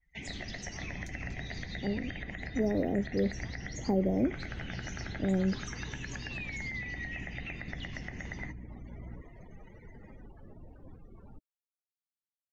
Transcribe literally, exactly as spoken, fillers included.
as well as this tie-dye, and